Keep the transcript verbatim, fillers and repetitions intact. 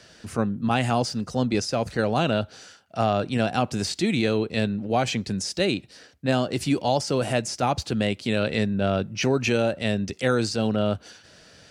from my house in Columbia, South Carolina, uh, you know, out to the studio in Washington State. Now, if you also had stops to make, you know, in uh, Georgia and Arizona,